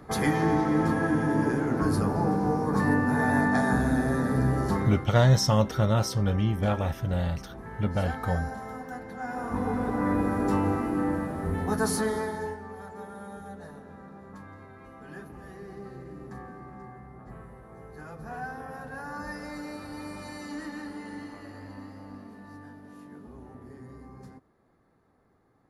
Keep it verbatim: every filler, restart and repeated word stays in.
Le prince entraîna son ami vers la fenêtre, le balcon.